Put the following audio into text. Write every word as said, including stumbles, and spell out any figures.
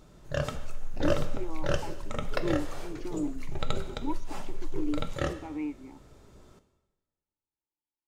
Most specifically in Bavaria.